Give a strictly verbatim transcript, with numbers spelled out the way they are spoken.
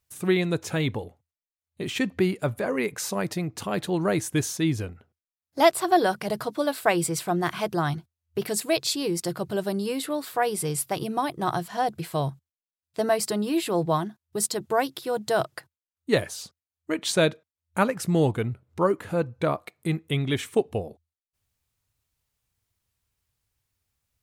three in the table. It should be a very exciting title race this season. Let's have a look at a couple of phrases from that headline, because Rich used a couple of unusual phrases that you might not have heard before. The most unusual one was to break your duck. Yes, Rich said Alex Morgan broke her duck in English football.